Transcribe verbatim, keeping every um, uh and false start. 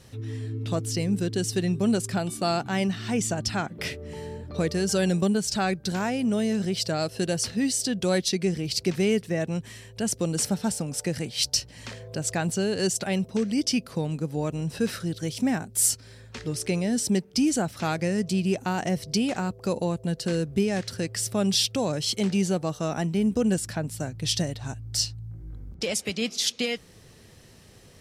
Trotzdem wird es für den Bundeskanzler ein heißer Tag. Heute sollen im Bundestag drei neue Richter für das höchste deutsche Gericht gewählt werden, das Bundesverfassungsgericht. Das Ganze ist ein Politikum geworden für Friedrich Merz. Los ging es mit dieser Frage, die die AfD-Abgeordnete Beatrix von Storch in dieser Woche an den Bundeskanzler gestellt hat. Die S P D stellt